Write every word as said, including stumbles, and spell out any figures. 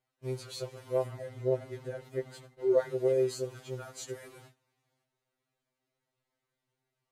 means if something wrong and you want to get that fixed right away so that you're not stranded.